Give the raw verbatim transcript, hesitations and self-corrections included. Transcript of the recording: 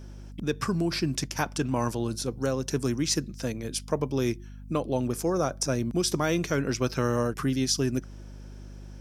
The promotion to Captain Marvel is a relatively recent thing. It's probably not long before that time. Most of my encounters with her are previously in the